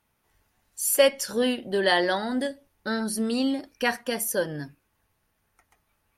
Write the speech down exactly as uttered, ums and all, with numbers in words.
sept rue de la Lande, onze mille Carcassonne